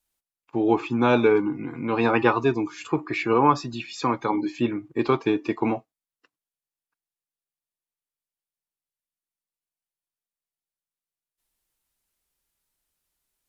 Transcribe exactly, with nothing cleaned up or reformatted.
pour au final euh, ne, ne rien regarder. Donc je trouve que je suis vraiment assez difficile en termes de film. Et toi, t'es t'es comment?